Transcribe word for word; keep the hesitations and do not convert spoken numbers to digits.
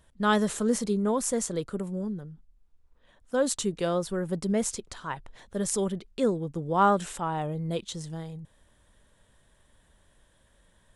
Neither Felicity nor Cecily could have worn them. Those two girls were of a domestic type that assorted ill with the wildfire in nature's vein.